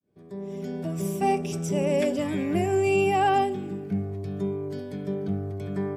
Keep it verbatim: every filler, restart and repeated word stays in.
Perfected a million